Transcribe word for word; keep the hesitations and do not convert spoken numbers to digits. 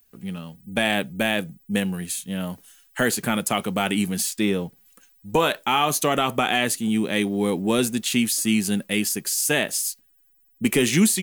you know, bad, bad memories, you know. Hurts to kind of talk about it even still. But I'll start off by asking you, A-Ward, was the Chiefs season a success? Because you see